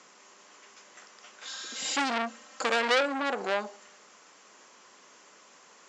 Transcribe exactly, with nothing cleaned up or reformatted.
фильм королева марго